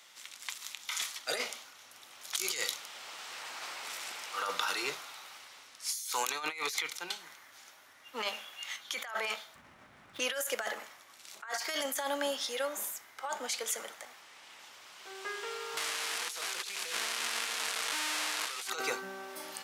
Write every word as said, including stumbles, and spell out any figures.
अरे ये क्या है? बड़ा भारी है। सोने होने के बिस्किट तो नहीं? नहीं, किताबें हीरोज के बारे में। आजकल इंसानों में हीरोज बहुत मुश्किल से मिलते हैं। सब तो ठीक है, पर उसका क्या?